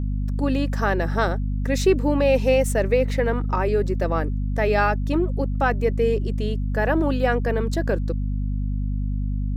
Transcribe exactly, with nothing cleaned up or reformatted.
कुली खानः कृषिभूमेः सर्वेक्षणम् आयोजितवान्, तया किम् उत्पाद्यते इति करमूल्याङ्कनं च कर्तुम्।